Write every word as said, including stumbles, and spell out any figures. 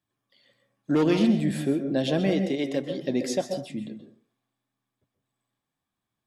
L'origine du feu n'a jamais été établie avec certitude.